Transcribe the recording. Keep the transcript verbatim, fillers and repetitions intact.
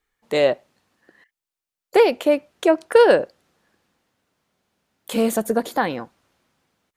て、で、結局、警察が来たんよ。